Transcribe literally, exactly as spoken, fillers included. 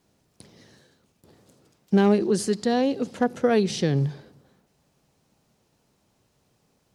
Now it was the day of preparation.